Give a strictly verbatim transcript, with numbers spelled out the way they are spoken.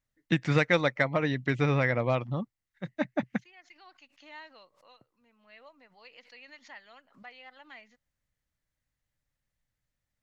Y tú sacas la cámara y empiezas a grabar, ¿no? Sí, así como que, ¿qué hago? Oh, me muevo, me voy, estoy en el salón, va a llegar la maestra.